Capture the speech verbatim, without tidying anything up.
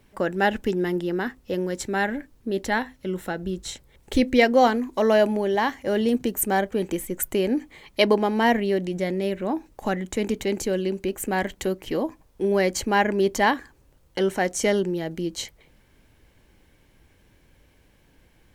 kod mar piny mangima e ng'wech mar mita elufu abich. Kipyegon oloyo mula e Olympics mar twenty sixteen e boma mar Rio de Janeiro kod twenty twenty Olympics mar Tokyo ng'wech mar mita elufu achiel mia abich.